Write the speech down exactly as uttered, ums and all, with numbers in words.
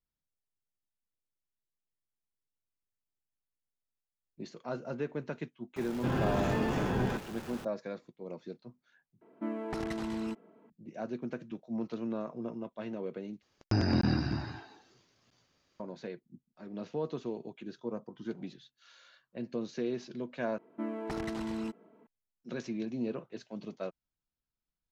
Listo. Haz, haz de cuenta que tú quieres montar, tú me comentabas que eras fotógrafo, ¿cierto? Di- Haz de cuenta que tú montas una, una, una página web en o no sé, algunas fotos o, o quieres cobrar por tus servicios. Entonces, lo que hace recibir el dinero es contratar.